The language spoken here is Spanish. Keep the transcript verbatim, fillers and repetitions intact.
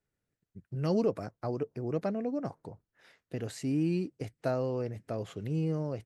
No Europa, Euro- Europa no lo conozco, pero sí he estado en Estados Unidos, he